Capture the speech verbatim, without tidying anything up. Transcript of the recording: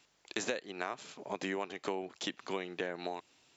Is that enough, or do you want to go keep going there more?